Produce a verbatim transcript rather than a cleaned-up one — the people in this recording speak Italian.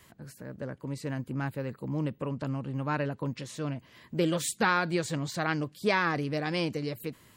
della Commissione Antimafia del Comune, pronta a non rinnovare la concessione dello stadio se non saranno chiari veramente gli effetti.